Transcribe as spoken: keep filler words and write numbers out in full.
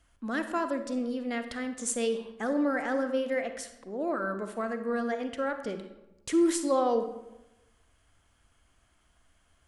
My father didn't even have time to say Elmer Elevator Explorer before the gorilla interrupted. Too slow.